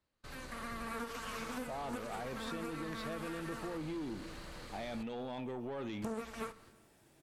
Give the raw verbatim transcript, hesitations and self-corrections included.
Father, I have sinned against heaven and before you. I am no longer worthy